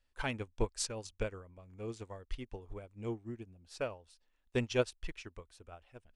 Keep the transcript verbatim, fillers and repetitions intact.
kind of book sells better among those of our people who have no root in themselves than just picture books about heaven?